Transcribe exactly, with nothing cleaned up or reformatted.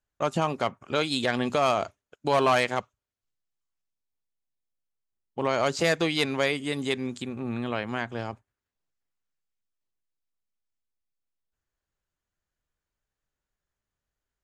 ลอดช่องกับแล้วอีกอย่างหนึ่งก็บัวลอยครับบัวลอยเอาแช่ตู้เย็นไว้เย็นเย็นกินอืมอร่อยมากเลยครับ